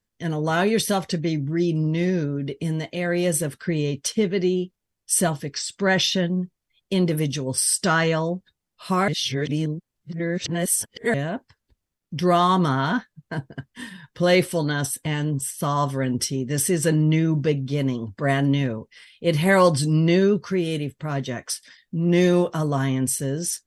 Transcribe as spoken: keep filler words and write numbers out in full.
and allow yourself to be renewed in the areas of creativity, self-expression, individual style, leadership, drama, playfulness, and sovereignty. This is a new beginning, brand new. It heralds new creative projects, new alliances,